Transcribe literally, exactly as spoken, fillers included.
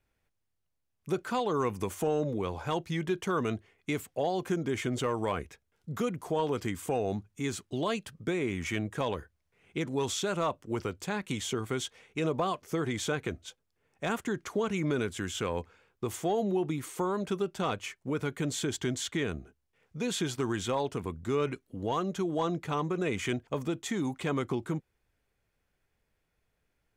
The color of the foam will help you determine if all conditions are right. Good quality foam is light beige in color. It will set up with a tacky surface in about thirty seconds. After twenty minutes or so, the foam will be firm to the touch with a consistent skin. This is the result of a good one-to-one combination of the two chemical components.